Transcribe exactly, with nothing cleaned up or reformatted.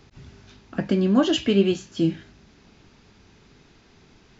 А ты не можешь перевести?